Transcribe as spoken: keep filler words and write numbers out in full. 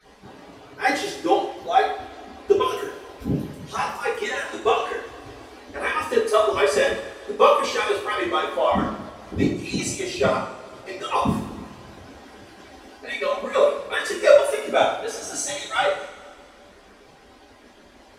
I just don't like the bunker. How do I get out of the bunker? And I often tell them, I said, the bunker shot is probably by far the easiest shot in golf. And you go, really? I said, yeah, well, think about it. This is the same, right?